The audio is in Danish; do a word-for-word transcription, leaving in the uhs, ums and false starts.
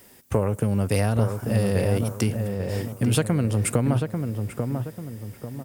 product owner være der øh, i det, jamen så kan man som skummer, så kan man som skummer, så kan man som skummer